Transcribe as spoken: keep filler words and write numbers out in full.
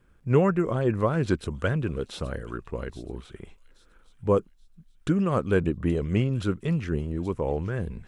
"Nor do I advise its abandonment, sire," replied Wolsey. "But do not let it be a means of injuring you with all men.